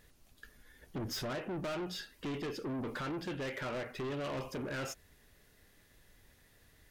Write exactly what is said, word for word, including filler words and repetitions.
Im zweiten Band geht es um Bekannte der Charaktere aus dem ersten